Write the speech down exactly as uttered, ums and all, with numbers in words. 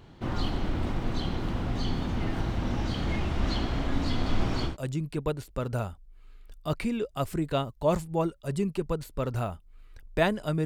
अजिंक्यपद स्पर्धा, अखिल Africa korfball अजिंक्यपद स्पर्धा, पॅन अमेरिकन